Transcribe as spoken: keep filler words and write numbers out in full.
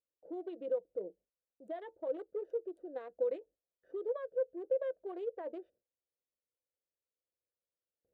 খুবই বিরক্ত যারা ফলপ্রসূ কিছু না করে শুধুমাত্র প্রতিবাদ করেই তাদের